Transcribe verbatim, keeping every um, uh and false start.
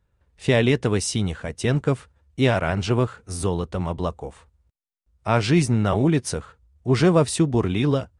фиолетово-синих оттенков и оранжевых с золотом облаков. А жизнь на улицах уже вовсю бурлила,